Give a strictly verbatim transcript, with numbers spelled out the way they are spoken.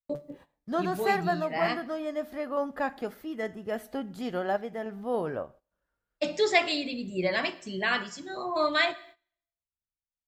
Non Mi puoi osservano quando dire? non gliene frego un cacchio, fidati che a sto giro la vede al volo. E tu sai che gli devi dire? La metti là, dici no, ma è